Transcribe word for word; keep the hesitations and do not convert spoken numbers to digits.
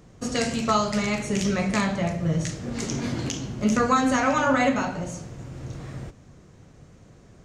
To keep all of my exes in my contact list. And for once, I don't want to write about this.